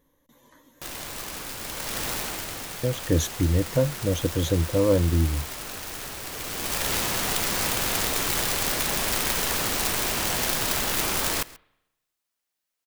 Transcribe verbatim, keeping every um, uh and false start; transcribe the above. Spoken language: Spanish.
que Spinetta no se presentaba en vivo.